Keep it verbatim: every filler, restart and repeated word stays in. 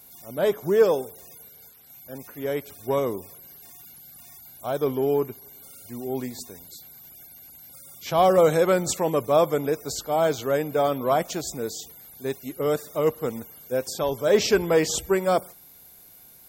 I make weal and create woe. I, the Lord, do all these things. Shower, O heavens, from above, and let the skies rain down righteousness. Let the earth open, that salvation may spring up.